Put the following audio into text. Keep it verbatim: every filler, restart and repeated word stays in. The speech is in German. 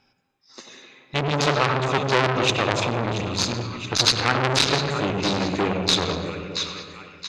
Im Internet wird deutlich darauf hingewiesen, dass es keinen Zweckregelung gewähren soll.